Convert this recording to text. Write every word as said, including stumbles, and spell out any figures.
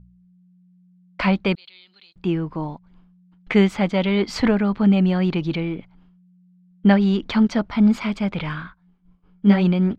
갈대비를 물에 띄우고 그 사자를 수로로 보내며 이르기를 너희 경첩한 사자들아 너희는